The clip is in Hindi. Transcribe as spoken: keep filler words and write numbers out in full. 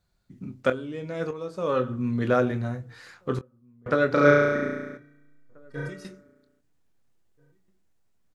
तल लेना है थोड़ा सा और मिला लेना है। और मटर अटर